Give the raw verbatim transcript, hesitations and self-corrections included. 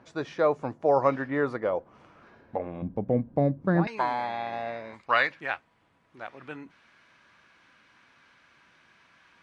the show from four hundred years ago. Boom, boom, boom, boom, boom, boom. Right? Yeah. That would have been...